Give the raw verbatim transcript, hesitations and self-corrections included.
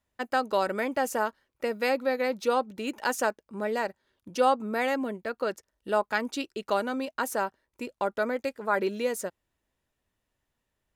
आतां गॉरमँट आसा ते वेगवेगळे जॉब दीत आसात म्हणल्यार जॉब मेळें म्हणटकच लोकांची इकॉनॉमी आसा ती ऑटोमॅटीक वाडिल्ली आसा.